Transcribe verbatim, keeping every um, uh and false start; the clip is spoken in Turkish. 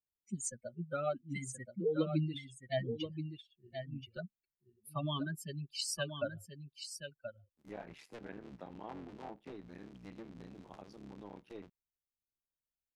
ise tabii daha lezzetli olabilir. olabilir. Elbette. Tamamen senin kişisel tamamen senin kişisel karar. Ya işte benim damağım buna okey, benim dilim, benim ağzım buna okey.